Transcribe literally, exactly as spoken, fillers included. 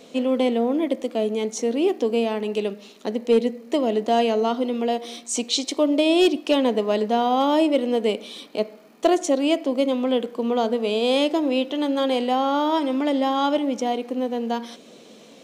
ഇതിലൂടെ ലോൺ എടുത്തു കഴിഞ്ഞാൽ ചെറിയ തുകയാണെങ്കിലും അത് പെരുത്ത് വലുതായി അള്ളാഹു നമ്മളെ ശിക്ഷിച്ചു കൊണ്ടേയിരിക്കുകയാണ്. അത് വലുതായി വരുന്നത്. എത്ര ചെറിയ തുക നമ്മൾ എടുക്കുമ്പോഴും അത് വേഗം വീട്ടണം എന്നാണ് എല്ലാ നമ്മളെല്ലാവരും വിചാരിക്കുന്നത്. എന്താ